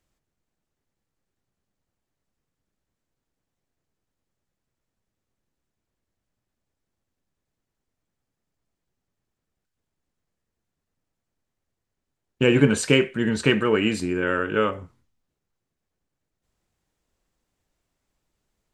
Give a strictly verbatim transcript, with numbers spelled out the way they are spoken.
Yeah, you can escape. You can escape really easy there. Yeah.